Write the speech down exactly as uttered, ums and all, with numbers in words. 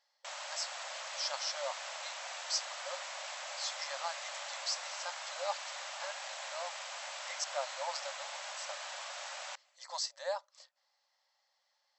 ainsi que le chercheur et le psychologue, suggéra d'étudier aussi les facteurs qui améliorent l'expérience d'un homme ou d'une femme. Il considère